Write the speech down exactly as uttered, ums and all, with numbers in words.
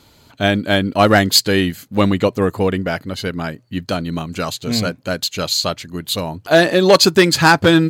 And and I rang Steve when we got the recording back and I said, mate, you've done your mum justice. Mm. That That's just such a good song. And, and lots of things happened.